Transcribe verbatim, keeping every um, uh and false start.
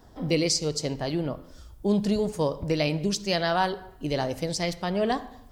del ese ochenta y uno, un triunfo de la industria naval y de la defensa española